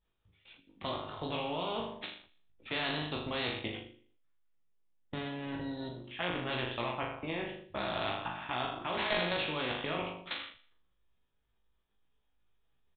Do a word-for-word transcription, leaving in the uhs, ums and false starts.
طيب خضروات فيها نسبة مية كتير. مم، مش حاجة في دماغي بصراحة كتير، فهقول حاجة منها شوية. خيار.